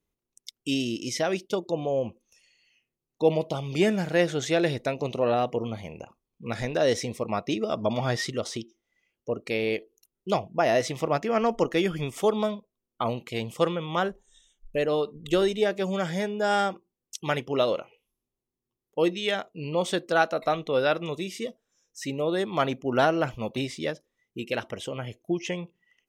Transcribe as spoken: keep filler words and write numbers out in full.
Y, y se ha visto como, como también las redes sociales están controladas por una agenda. Una agenda desinformativa, vamos a decirlo así. Porque, no, vaya, desinformativa no, porque ellos informan, aunque informen mal, pero yo diría que es una agenda manipuladora. Hoy día no se trata tanto de dar noticias, sino de manipular las noticias y que las personas escuchen